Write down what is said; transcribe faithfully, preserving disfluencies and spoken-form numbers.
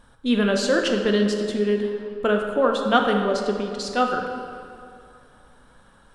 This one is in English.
Even a search had been instituted, but of course nothing was to be discovered.